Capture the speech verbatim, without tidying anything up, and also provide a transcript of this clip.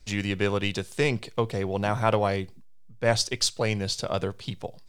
you the ability to think, okay, well, now how do I best explain this to other people?